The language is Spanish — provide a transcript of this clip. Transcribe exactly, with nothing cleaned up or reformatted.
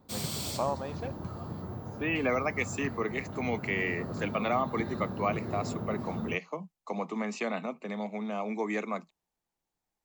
¿Preocupado, me dice? Sí, la verdad que sí, porque es como que o sea, el panorama político actual está súper complejo. Como tú mencionas, ¿no? Tenemos una, un gobierno